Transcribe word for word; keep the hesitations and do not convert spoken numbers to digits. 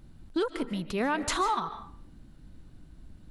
Look at me, dear, I'm Tom.